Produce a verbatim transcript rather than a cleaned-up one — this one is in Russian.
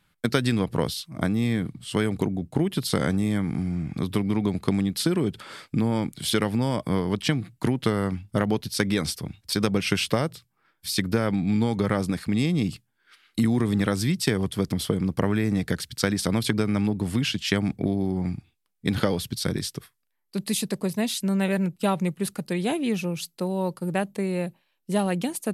Это один вопрос. Они в своем кругу крутятся, они с друг другом коммуницируют, но все равно... Вот чем круто работать с агентством? Всегда большой штат, всегда много разных мнений, и уровень развития вот в этом своем направлении как специалиста, оно всегда намного выше, чем у in-house специалистов. Тут еще такой, знаешь, ну, наверное, явный плюс, который я вижу, что когда ты взял агентство,